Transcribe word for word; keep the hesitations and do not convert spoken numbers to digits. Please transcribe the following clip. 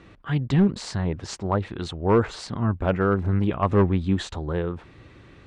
I don't say this life is worse or better than the other we used to live.